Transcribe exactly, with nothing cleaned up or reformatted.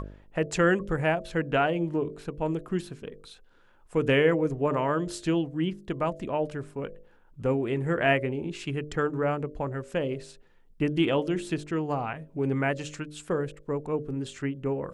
had turned perhaps her dying looks upon the crucifix, for there, with one arm still wreathed about the altar foot, though in her agony she had turned round upon her face, did the elder sister lie when the magistrates first broke open the street door.